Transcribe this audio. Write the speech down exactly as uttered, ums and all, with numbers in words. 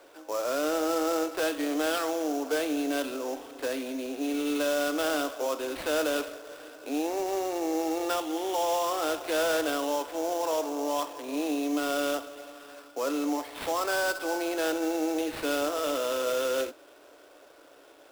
وأن تجمعوا بين الأختين إلا ما قد سلف إن الله كان غفورا رحيما. والمحصنات من النساء